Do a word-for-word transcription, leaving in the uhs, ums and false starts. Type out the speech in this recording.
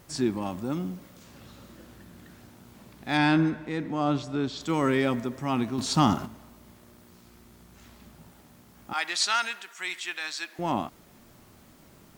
of them. And it was the story of the prodigal son. I decided to preach it as it was.